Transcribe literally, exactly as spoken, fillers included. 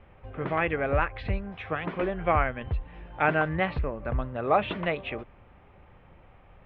provide a relaxing, tranquil environment, and are nestled among the lush nature